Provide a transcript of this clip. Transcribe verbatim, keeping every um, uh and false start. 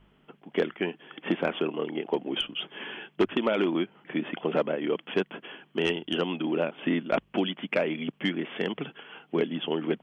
pour quelqu'un, c'est ça seulement gain comme ressource. Donc c'est malheureux que c'est comme ça bah eu fait, mais j'aime dire là, c'est la politique aérienne pure et simple, où ils sont joués